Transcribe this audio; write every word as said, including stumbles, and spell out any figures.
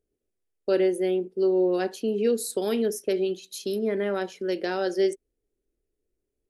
Por exemplo, atingir os sonhos que a gente tinha, né, eu acho legal às vezes